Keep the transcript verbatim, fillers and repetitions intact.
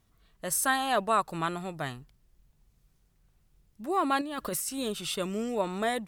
Ɛsan ɛbɔ akoma no ho ban. Booma ne akwasi yɛ nhwehwɛmu wɔ mma